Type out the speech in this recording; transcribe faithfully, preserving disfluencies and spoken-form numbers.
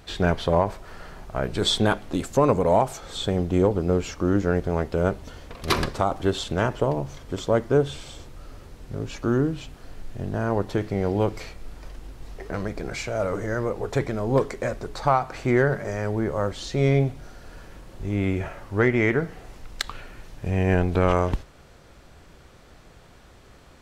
snaps off. I just snapped the front of it off, same deal, there's no screws or anything like that. And the top just snaps off, just like this, no screws. And now we're taking a look, I'm making a shadow here, but we're taking a look at the top here, and we are seeing the radiator. And uh,